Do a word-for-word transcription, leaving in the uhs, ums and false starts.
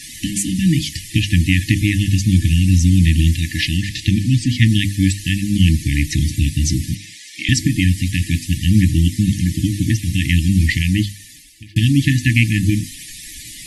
Das aber nicht. Das stimmt, die F D P hat es nur gerade so in den Landtag geschafft, damit muss sich Henrik Wüst einen neuen Koalitionspartner suchen. Die S P D hat sich dafür zwar angeboten, eine Prüfung ist aber eher unwahrscheinlich. Wahrscheinlicher ist dagegen ein Bündnis.